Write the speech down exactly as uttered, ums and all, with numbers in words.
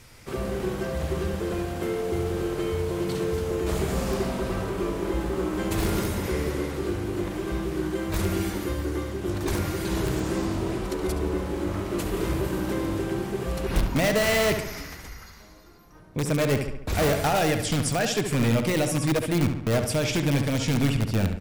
Medic! Wo ist der Medic? Ah, ihr, ah, ihr habt schon zwei Stück von denen. Okay, lasst uns wieder fliegen. Ihr habt zwei Stück, damit kann man schön durchrotieren.